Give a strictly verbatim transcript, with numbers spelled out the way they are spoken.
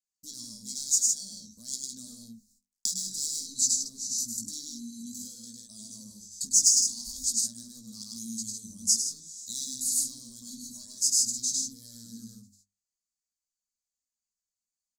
you know, they got us at home, right? You know, end of the day, we struggle with shooting from three when you got a good, uh, you know, consistent offense and everyone not named Jalen Brunson. And, you know, when you are in a situation where you're